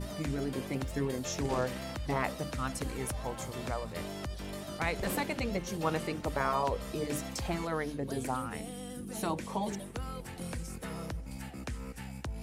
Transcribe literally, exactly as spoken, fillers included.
you really to think through and ensure that the content is culturally relevant, right? The second thing that you want to think about is tailoring the design. So culture